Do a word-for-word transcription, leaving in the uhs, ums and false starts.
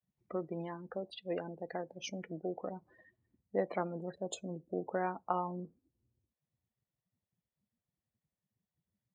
për binjakët që janë dhe karta shumë të bukura, letra me vërtet shumë të bukura. Um,